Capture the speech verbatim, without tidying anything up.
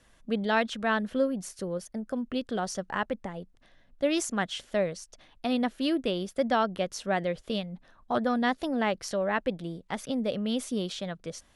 With large brown fluid stools and complete loss of appetite, there is much thirst, and in a few days the dog gets rather thin, although nothing like so rapidly as in the emaciation of this.